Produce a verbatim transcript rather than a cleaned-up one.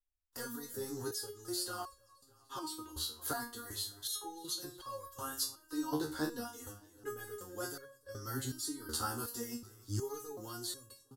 everything would suddenly stop. Hospitals, factories, schools, and power plants, they all depend on you. No matter the weather, emergency, or time of day, you're the ones who